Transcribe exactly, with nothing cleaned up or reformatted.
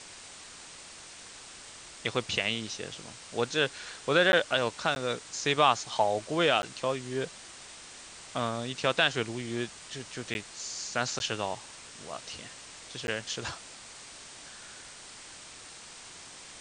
也会便宜一些，是吗？我这我在这儿，哎呦，看个 C bus 好贵啊，一条鱼，嗯，一条淡水鲈鱼就就得三四十刀，我天，这是人吃的。